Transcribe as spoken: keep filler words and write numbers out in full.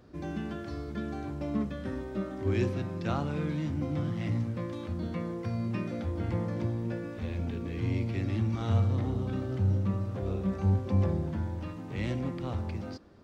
With a dollar in my hand and an aching in my heart and my pockets